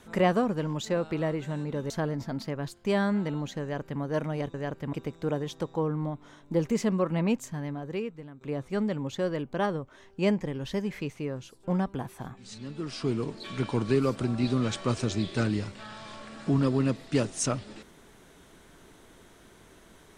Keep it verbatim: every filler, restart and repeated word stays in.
creador del Museo Pilar y Joan Miró de Sal en San Sebastián, del Museo de Arte Moderno y Arte de Arte y Arquitectura de Estocolmo, del Thyssen-Bornemisza de Madrid, de la ampliación del Museo del Prado y entre los edificios una plaza. Diseñando el suelo recordé lo aprendido en las plazas de Italia. Una buena piazza